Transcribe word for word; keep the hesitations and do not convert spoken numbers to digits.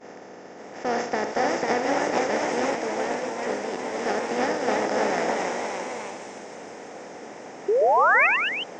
For starters, everyone is assumed to want to lead healthier, longer lives.